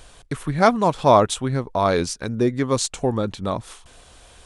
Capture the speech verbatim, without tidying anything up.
If we have not hearts, we have eyes, and they give us torment enough.